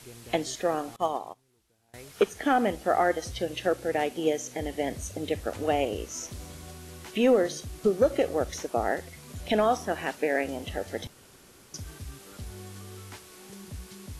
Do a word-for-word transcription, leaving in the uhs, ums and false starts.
and strong call. It's common for artists to interpret ideas and events in different ways. Viewers who look at works of art can also have varying interpretations.